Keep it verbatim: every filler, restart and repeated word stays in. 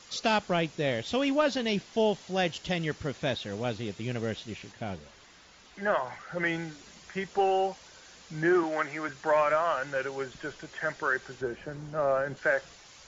Stop right there. So he wasn't a full-fledged tenure professor, was he, at the University of Chicago? No. I mean, people knew when he was brought on that it was just a temporary position. Uh, in fact,